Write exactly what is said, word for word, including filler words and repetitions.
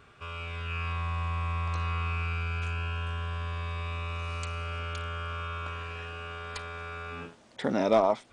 Turn that off.